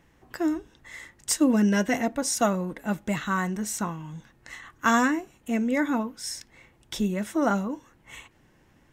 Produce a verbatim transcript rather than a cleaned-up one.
Welcome to another episode of Behind the Song. I am your host, Kia Flo,